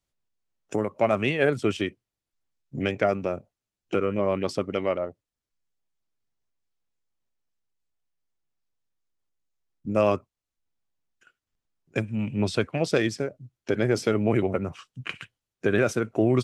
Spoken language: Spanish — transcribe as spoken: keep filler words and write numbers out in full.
Por- para mí es el sushi. Me encanta, pero no, no sé preparar. No, es- no sé cómo se dice. Tenés que ser muy bueno. Tenés que hacer cursos